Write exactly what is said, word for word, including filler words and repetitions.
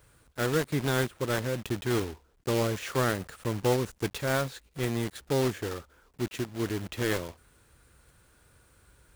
I recognized what I had to do, though I shrank from both the task and the exposure which it would entail.